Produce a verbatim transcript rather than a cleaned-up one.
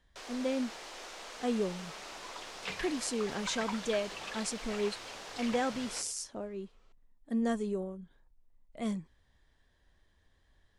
And then I yawn. Pretty soon I shall be dead, I suppose, and they'll be sorry. Another yawn. And